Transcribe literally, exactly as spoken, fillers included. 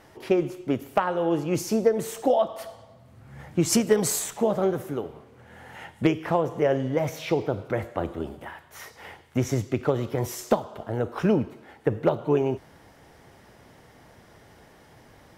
kids with fallows, you see them squat. You see them squat on the floor because they are less short of breath by doing that. This is because you can stop and occlude the blood going in.